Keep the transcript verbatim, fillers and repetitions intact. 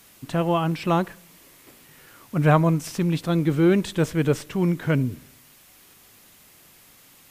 ein Terroranschlag. Und wir haben uns ziemlich daran gewöhnt, dass wir das tun können.